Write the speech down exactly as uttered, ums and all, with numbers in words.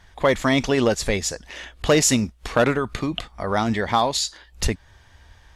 Quite frankly, let's face it, placing predator poop around your house to